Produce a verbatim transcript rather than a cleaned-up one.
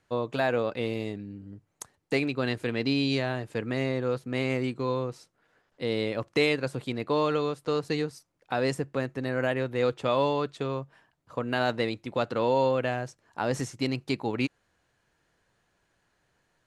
claro, em, técnico en enfermería, enfermeros, médicos, eh, obstetras o ginecólogos, todos ellos a veces pueden tener horarios de ocho a ocho, jornadas de veinticuatro horas, a veces si tienen que cubrir